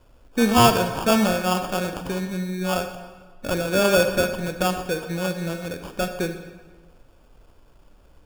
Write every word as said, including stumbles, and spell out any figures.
Hoe harder summer laughed out its dreams in the light, and I realized that in the darkness more than I had expected.